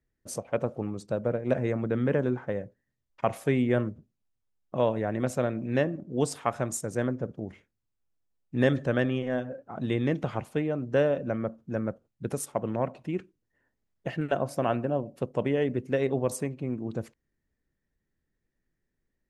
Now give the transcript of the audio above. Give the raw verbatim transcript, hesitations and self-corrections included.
صحتك والمستقبل، لا هي مدمرة للحياة حرفيا. اه يعني مثلا نام واصحى خمسة زي ما انت بتقول، نام تمانية، لان انت حرفيا ده لما لما بتصحى بالنهار كتير. احنا اصلا عندنا في الطبيعي بتلاقي اوفر ثينكينج وتفكير